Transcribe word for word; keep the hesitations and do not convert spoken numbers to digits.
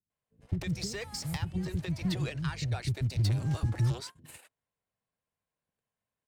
fifty-six, Appleton fifty-two, and Oshkosh fifty-two. Oh, pretty close.